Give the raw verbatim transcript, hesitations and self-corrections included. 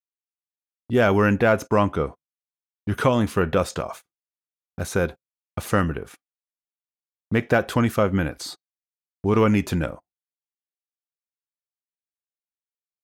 Yeah, we're in Dad's Bronco. You're calling for a dust-off. I said, affirmative. Make that twenty-five minutes. What do I need to know?